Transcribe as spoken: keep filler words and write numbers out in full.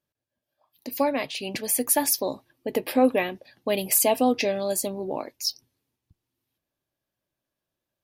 The format change was successful, with the program winning several journalism awards.